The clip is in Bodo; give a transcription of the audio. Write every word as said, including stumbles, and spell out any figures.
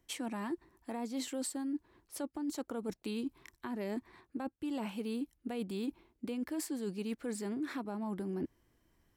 किश'रा राजेश र'शन, सपन चक्रवर्ती आरो बाप्पी लाहिड़ी बायदि देंखो सुजुगिरिफोरजों हाबा मावदोंमोन।